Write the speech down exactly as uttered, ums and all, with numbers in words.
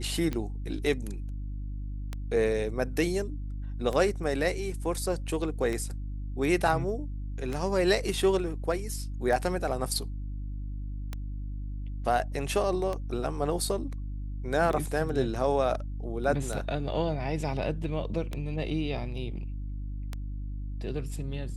يشيلوا الابن آه، ماديا لغاية ما يلاقي فرصة شغل كويسة، مم. ويدعموه اللي هو يلاقي شغل كويس ويعتمد على نفسه. فإن شاء الله لما نوصل نعرف بإذن نعمل الله. اللي هو بس ولادنا. انا اه انا عايز على قد ما اقدر ان انا ايه يعني، تقدر تسميها